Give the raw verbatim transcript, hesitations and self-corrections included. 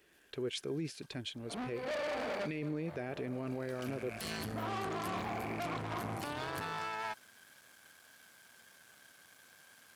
to which the least attention was paid, namely that, in one way or another,